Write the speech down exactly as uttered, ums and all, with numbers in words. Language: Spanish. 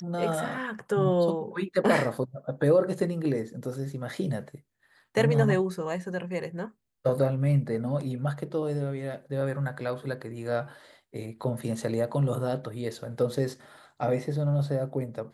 Una, solo Exacto. veinte párrafos, peor que esté en inglés. Entonces, imagínate. No, Términos de no, uso, a eso te refieres, ¿no? totalmente, ¿no? Y más que todo debe haber, debe haber una cláusula que diga eh, confidencialidad con los datos y eso. Entonces, a veces uno no se da cuenta.